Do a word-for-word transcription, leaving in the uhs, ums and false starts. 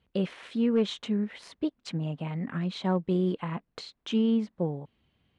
If you wish to speak to me again, I shall be at G's ball.